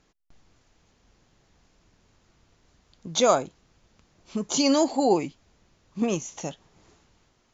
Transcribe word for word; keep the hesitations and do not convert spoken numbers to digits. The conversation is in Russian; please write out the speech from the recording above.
джой тину хуй мистер